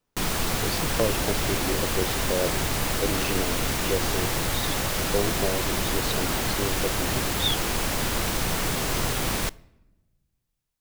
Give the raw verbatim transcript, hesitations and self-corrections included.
Você pode conferir o repositório original de exemplos ou módulos lecionados nos documentos.